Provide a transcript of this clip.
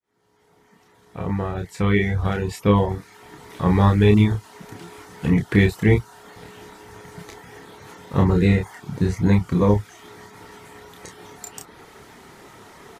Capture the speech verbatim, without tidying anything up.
I'm gonna tell you how to install a mod menu on your P S three. I'm gonna leave this link below.